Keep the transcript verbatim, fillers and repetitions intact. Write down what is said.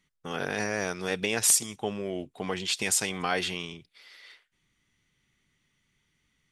Não é, não é bem assim como, como a gente tem essa imagem.